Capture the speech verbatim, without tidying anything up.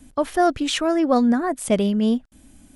"Oh, Philip, you surely will not," said Amy.